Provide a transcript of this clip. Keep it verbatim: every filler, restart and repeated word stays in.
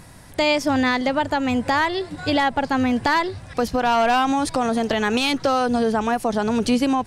Zonal departamental y la departamental. Pues por ahora vamos con los entrenamientos, nos estamos esforzando muchísimo.